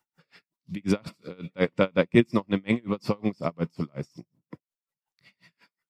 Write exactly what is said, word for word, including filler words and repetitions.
wie gesagt, äh, da, da, da gilt es noch eine Menge Überzeugungsarbeit zu leisten.